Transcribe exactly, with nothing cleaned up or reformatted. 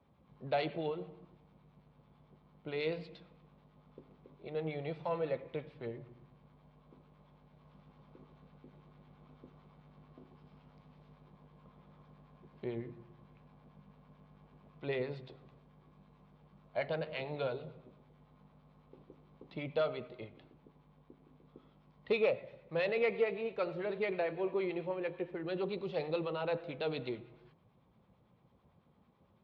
dipole placed in a uniform electric field field placed at an angle theta with it. ठीक है, मैंने क्या किया कि कंसीडर किया एक डाइपोल को यूनिफॉर्म इलेक्ट्रिक फील्ड में जो कि कुछ एंगल बना रहा है थीटा विथ इट।